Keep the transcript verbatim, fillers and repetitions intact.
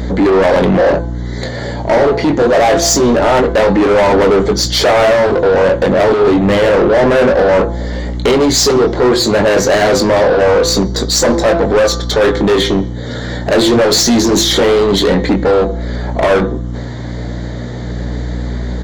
albuterol anymore. All the people that I've seen on albuterol, whether if it's a child or an elderly man or woman or any single person that has asthma or some t some type of respiratory condition, as you know, seasons change and people are